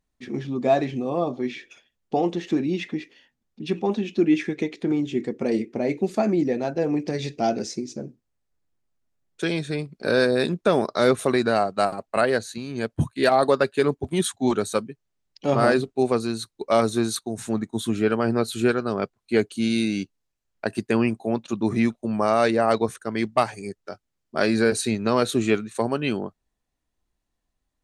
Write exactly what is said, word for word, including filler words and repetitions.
uns lugares novos, pontos turísticos. De pontos de turístico, o que é que tu me indica pra ir? Pra ir com família, nada muito agitado assim, sabe? Sim, sim. É, então, aí eu falei da, da praia assim, é porque a água daqui ela é um pouquinho escura, sabe? Mas Aham. o povo às vezes, às vezes confunde com sujeira, mas não é sujeira não, é porque aqui aqui tem um encontro do rio com o mar e a água fica meio barrenta. Mas assim, não é sujeira de forma nenhuma.